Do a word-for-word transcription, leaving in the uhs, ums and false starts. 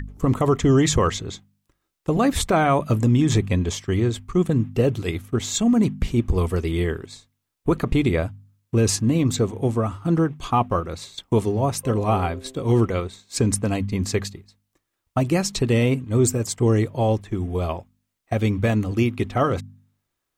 From Cover two Resources. The lifestyle of the music industry has proven deadly for so many people over the years. Wikipedia lists names of over one hundred pop artists who have lost their lives to overdose since the nineteen sixties. My guest today knows that story all too well, having been the lead guitarist